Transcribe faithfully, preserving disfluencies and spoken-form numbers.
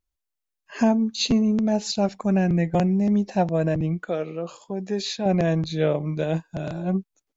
همچنین مصرف کنندگان نمیتوانند این کار را خودشان انجام دهند.